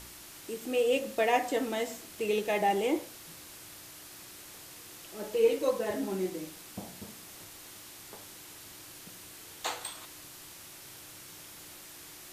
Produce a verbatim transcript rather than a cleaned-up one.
इसमें एक बड़ा चम्मच तेल का डालें और तेल को गर्म होने दें।